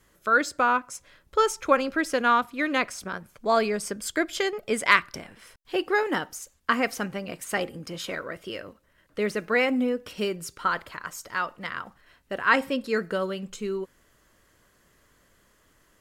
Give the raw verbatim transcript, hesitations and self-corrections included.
First box plus twenty percent off your next month while your subscription is active. Hey grown-ups, I have something exciting to share with you. There's a brand new kids podcast out now that I think you're going to